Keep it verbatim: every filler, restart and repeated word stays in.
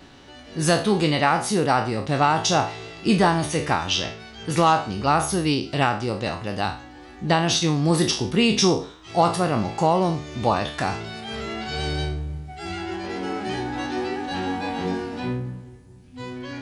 Za tu generaciju radio pevača i danas se kaže Zlatni glasovi Radio Beograda. Današnju muzičku priču otvaramo kolom Bojerka.